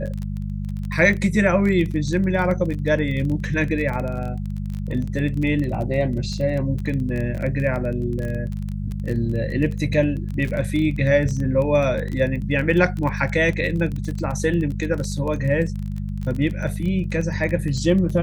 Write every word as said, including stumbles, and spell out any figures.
حاجات كتير قوي في الجيم ليها علاقة بالجري. ممكن اجري على التريد ميل العادية المشاية، ممكن اجري على الاليبتيكال، بيبقى فيه جهاز اللي هو يعني بيعمل لك محاكاة كأنك بتطلع سلم كده، بس هو جهاز. فبيبقى فيه كذا حاجة في الجيم